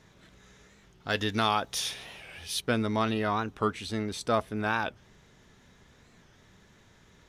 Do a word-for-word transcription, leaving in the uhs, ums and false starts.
I did not spend the money on purchasing the stuff in that.